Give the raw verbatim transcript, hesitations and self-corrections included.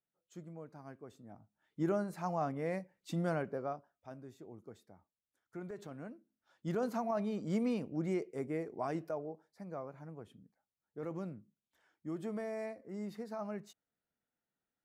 죽임을 당할 것이냐, 이런 상황에 직면할 때가 반드시 올 것이다. 그런데 저는 이런 상황이 이미 우리에게 와 있다고 생각을 하는 것입니다. 여러분, 요즘에 이 세상을